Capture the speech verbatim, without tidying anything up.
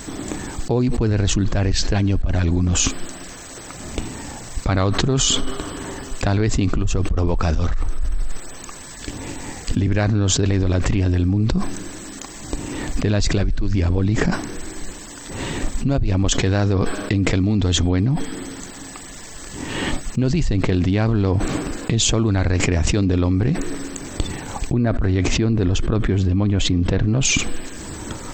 hoy puede resultar extraño para algunos. Para otros, tal vez incluso provocador. Librarnos de la idolatría del mundo, de la esclavitud diabólica. ¿No habíamos quedado en que el mundo es bueno? ¿No dicen que el diablo es solo una recreación del hombre? ¿Una proyección de los propios demonios internos?